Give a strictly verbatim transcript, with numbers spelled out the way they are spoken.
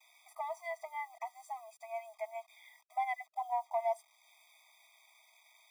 desconocidos tengan acceso a mi historia de internet, van a responder cosas